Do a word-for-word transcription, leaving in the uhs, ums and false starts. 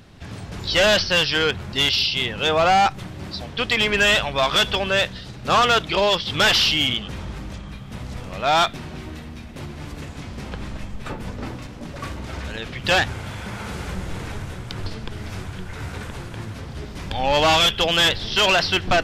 Yes, ce jeu déchire. Et voilà, ils sont tous éliminés. On va retourner dans notre grosse machine. Voilà. Allez, putain. On va retourner sur la sulfate.